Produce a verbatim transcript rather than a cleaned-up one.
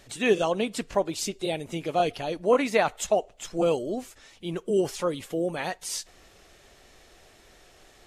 To do, they'll need to probably sit down and think of, okay, what is our top twelve in all three formats?